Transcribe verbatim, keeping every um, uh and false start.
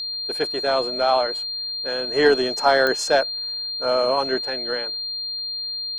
to fifty thousand dollars. And here the entire set uh, under ten grand.